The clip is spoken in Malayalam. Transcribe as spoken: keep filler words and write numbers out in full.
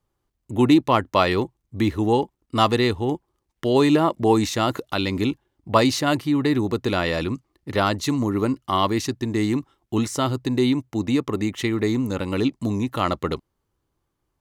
ഗുഡി പാഡ്പായോ, ബിഹുവോ, നവരേഹ്ഓ, പോയ്ല ബൊയിശാഖ് അല്ലെങ്കിൽ ബൈശാഖിയുടെ രൂപത്തിലായാലും രാജ്യം മുഴുവൻ ആവേശത്തിന്റെയും ഉത്സാഹത്തിന്റെയും പുതിയ പ്രതീക്ഷയുടെയും നിറങ്ങളിൽ മുങ്ങിക്കാണപ്പെടും.